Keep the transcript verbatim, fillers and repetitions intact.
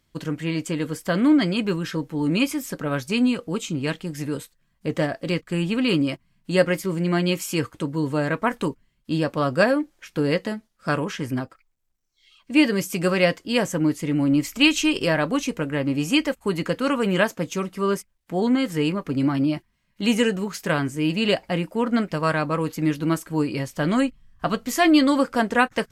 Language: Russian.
Утром прилетели в Астану, на небе вышел полумесяц в сопровождении очень ярких звезд. Это редкое явление. Я обратил внимание всех, кто был в аэропорту, и я полагаю, что это хороший знак. Ведомости говорят и о самой церемонии встречи, и о рабочей программе визита, в ходе которого не раз подчеркивалось полное взаимопонимание. Лидеры двух стран заявили о рекордном товарообороте между Москвой и Астаной, о подписании новых контрактов